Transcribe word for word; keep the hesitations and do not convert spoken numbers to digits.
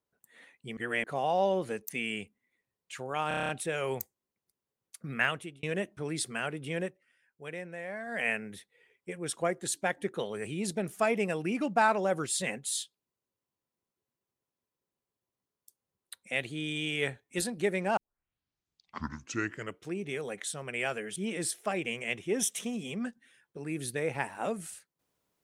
You may recall that the Toronto mounted unit, police mounted unit, went in there, and it was quite the spectacle. He's been fighting a legal battle ever since. And he isn't giving up. Could have taken a plea deal like so many others. He is fighting, and his team believes they have